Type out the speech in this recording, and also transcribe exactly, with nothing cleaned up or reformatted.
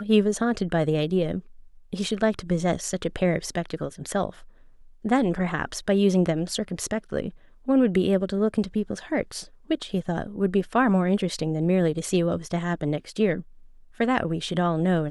He was haunted by the idea. He should like to possess such a pair of spectacles himself. Then, perhaps, by using them circumspectly, one would be able to look into people's hearts, which, he thought, would be far more interesting than merely to see what was to happen next year. For that we should all know